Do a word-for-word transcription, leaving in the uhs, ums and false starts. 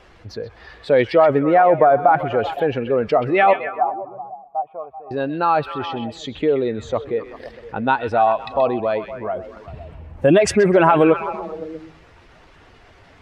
So he's driving the elbow back, he's trying to finish on going and drive the elbow. Back shoulder stays in a nice position, securely in the socket, and that is our body weight row. The next move we're going to have a look